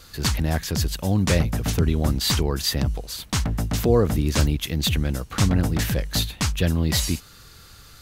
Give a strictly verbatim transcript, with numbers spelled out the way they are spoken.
can access its own bank of thirty-one stored samples. Four of these on each instrument are permanently fixed, generally speaking.